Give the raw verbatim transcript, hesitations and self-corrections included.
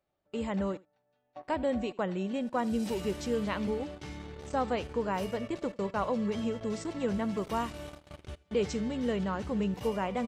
y Hà Nội. Các đơn vị quản lý liên quan nhưng vụ việc chưa ngã ngũ. Do vậy, cô gái vẫn tiếp tục tố cáo ông Nguyễn Hữu Tú suốt nhiều năm vừa qua. Để chứng minh lời nói của mình, cô gái đăng